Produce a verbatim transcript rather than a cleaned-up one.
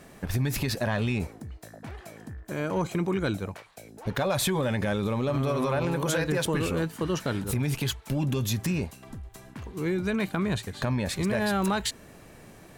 Θυμήθηκες ραλί? Ε, όχι, είναι πολύ καλύτερο. Ε, καλά, σίγουρα είναι καλύτερο. Μιλάμε τώρα, το ραλί είναι είκοσι ετίας πίσω. Έτσι φωτός καλύτερο. Θυμήθηκες Punto τζι τι? Ε, δεν έχει καμία σχέση. Καμία σχέση. Είναι αμάξι.